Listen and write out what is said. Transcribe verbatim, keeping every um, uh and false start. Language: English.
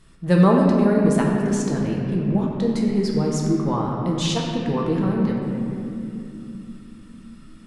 The moment Mary was out of the study, he walked into his wife's boudoir and shut the door behind him.